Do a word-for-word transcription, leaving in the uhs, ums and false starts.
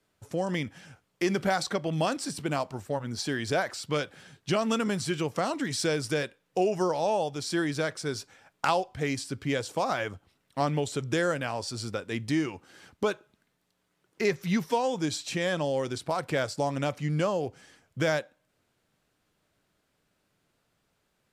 performing. In the past couple months, it's been outperforming the Series X, but John Linneman's Digital Foundry says that overall, the Series X has outpaced the P S five on most of their analysis that they do. But if you follow this channel or this podcast long enough, you know that